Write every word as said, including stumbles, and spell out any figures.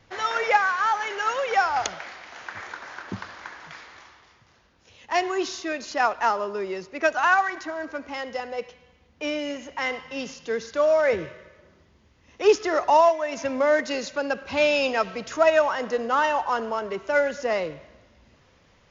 Hallelujah, hallelujah. And we should shout hallelujahs because our return from pandemic is an Easter story. Easter always emerges from the pain of betrayal and denial on Monday, Thursday.